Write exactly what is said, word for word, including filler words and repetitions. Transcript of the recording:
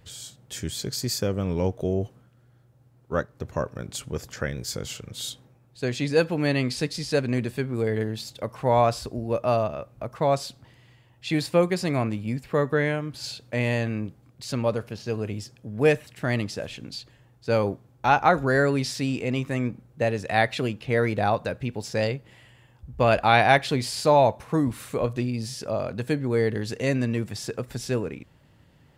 to sixty-seven local rec departments with training sessions. So she's implementing sixty-seven new defibrillators across uh, across. She was focusing on the youth programs and some other facilities with training sessions. So I, I rarely see anything that is actually carried out that people say, but I actually saw proof of these uh, defibrillators in the new faci- facility.